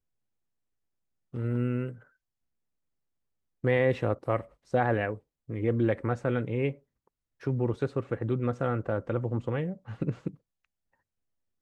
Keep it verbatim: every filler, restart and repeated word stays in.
مم. ماشي، هضطر سهل أوي. نجيب لك مثلا إيه، شوف بروسيسور في حدود مثلا تلاتة آلاف وخمسمية.